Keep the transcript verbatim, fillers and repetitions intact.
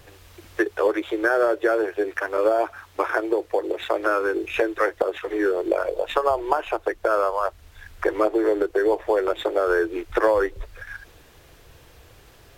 originada ya desde el Canadá, bajando por la zona del centro de Estados Unidos. La, la zona más afectada, más que más duro le pegó, fue la zona de Detroit,